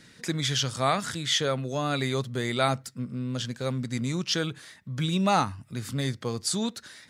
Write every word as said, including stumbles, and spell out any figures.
למי ששכח, היא שאמורה להיות באילת מה שנקרא מדיניות של בלימה לפני התפרצות.